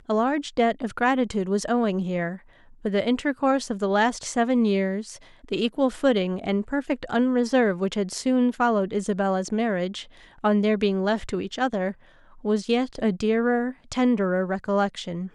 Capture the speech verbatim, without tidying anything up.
A large debt of gratitude was owing here, for the intercourse of the last seven years, the equal footing and perfect unreserve which had soon followed Isabella's marriage, on their being left to each other, was yet a dearer, tenderer recollection.